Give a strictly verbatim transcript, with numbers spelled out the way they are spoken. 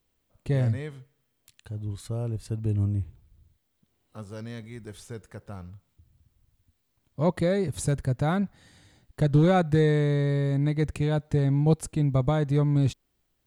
כן. יניב? כדורסל, הפסד בינוני. אז אני אגיד הפסד קטן. אוקיי, הפסד קטן. כדוריד נגד קריית מוצקין בבית, יום